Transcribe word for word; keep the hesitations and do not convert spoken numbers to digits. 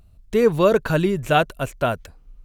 ते वर खाली जात असतात.